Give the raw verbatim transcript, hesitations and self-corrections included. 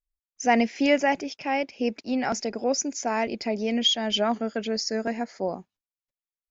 Seine Vielseitigkeit hebt ihn aus der großen Zahl italienischer Genreregisseure hervor.